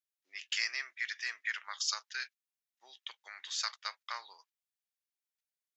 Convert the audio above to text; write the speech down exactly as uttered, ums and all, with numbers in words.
Никенин бирден бир максаты бул тукумду сактап калуу.